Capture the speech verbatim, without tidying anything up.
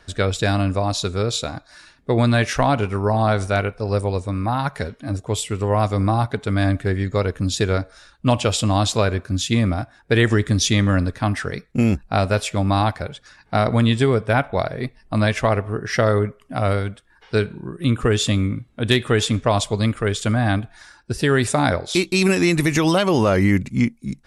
goes down and vice versa. But when they try to derive that at the level of a market, and of course to derive a market demand curve, you've got to consider not just an isolated consumer, but every consumer in the country. Mm. Uh, that's your market. Uh, when you do it that way, and they try to show uh, that increasing, a decreasing price will increase demand, the theory fails. Even at the individual level, though, you, you,